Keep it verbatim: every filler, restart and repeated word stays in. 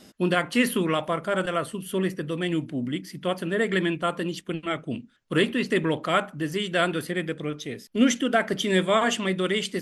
unde accesul la parcarea de la subsol este domeniul public, situație nereglementată nici până acum. Proiectul este blocat de zeci de ani de o serie de procese. Nu știu dacă cineva își mai dorește